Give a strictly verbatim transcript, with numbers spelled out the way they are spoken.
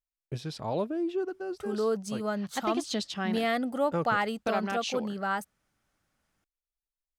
Is this all of Asia that does this? ठुलो जीवन I think it's just China. Mangrove Okay. But I'm not पारितन्त्रको sure. निवास